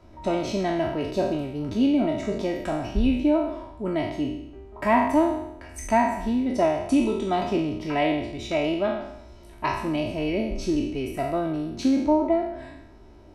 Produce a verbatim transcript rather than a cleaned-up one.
Toa shina na kuwekea kwenye vingine, unachukua kiazi kama hivyo, unakikata katikati hivyo taratibu tu maana ni kilaini kimeshaiva. Afu unaweka ile chili paste ambayo ni chili powder